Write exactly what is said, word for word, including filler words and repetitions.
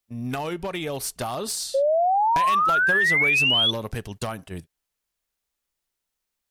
nobody else does. And, and like, there is a reason why a lot of people don't do